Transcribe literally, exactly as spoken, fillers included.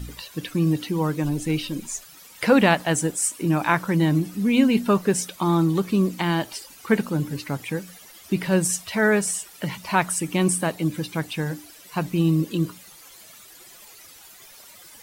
between the two organizations. CODAT, as its you know acronym, really focused on looking at critical infrastructure because terrorist attacks against that infrastructure have been increased.